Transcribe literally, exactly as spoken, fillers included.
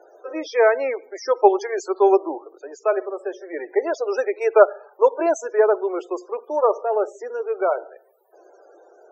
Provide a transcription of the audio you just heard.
Видите, они еще получили Святого Духа, то есть они стали по-настоящему верить. Конечно, нужны какие-то, но в принципе, я так думаю, что структура стала синагогальной.